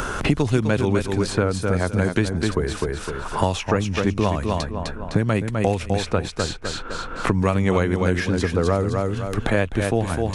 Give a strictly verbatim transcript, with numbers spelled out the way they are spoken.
People who meddle with concerns they have no business with are strangely blind. They make odd mistakes, from running away with notions of their own, prepared beforehand,